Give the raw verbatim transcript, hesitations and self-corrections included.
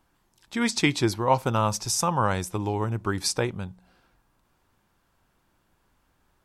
Jewish teachers were often asked to summarize the law in a brief statement.